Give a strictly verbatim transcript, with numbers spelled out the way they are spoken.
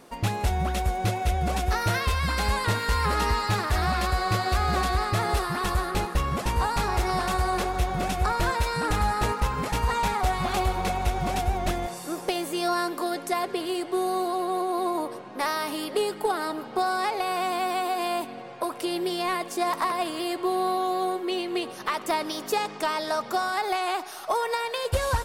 Mpenzi wangu tabibu, naahidi kwa mpole, ukiniacha aibu mimi atanicheka lokole. Unanijua